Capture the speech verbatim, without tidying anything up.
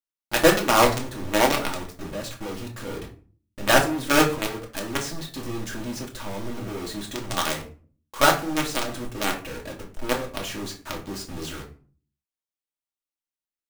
I then allowed him to wallow out the best way he could, and as he was very cold, I listened to the entreaties of Tom and the boys who stood by, cracking their sides with laughter at the poor usher's helpless misery.